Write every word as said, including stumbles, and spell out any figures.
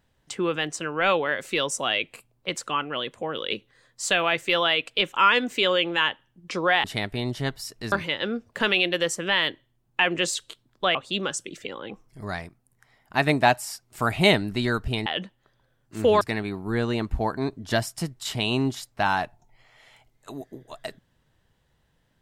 two events in a row where it feels like it's gone really poorly. So I feel like if I'm feeling that dread championships is for him coming into this event, I'm just like, oh, he must be feeling. Right. I think that's, for him, the European for is going to be really important just to change that.